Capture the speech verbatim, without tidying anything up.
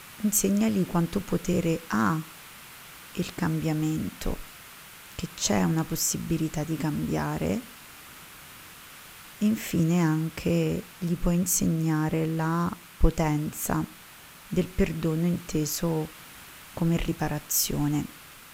insegnali quanto potere ha il cambiamento, che c'è una possibilità di cambiare. Infine anche gli puoi insegnare la potenza del perdono inteso come riparazione.